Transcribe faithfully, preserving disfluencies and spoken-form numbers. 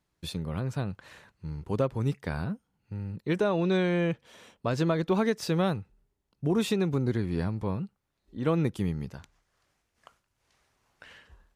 주신 걸 항상 음, 보다 보니까 음, 일단 오늘 마지막에 또 하겠지만 모르시는 분들을 위해 한번 이런 느낌입니다.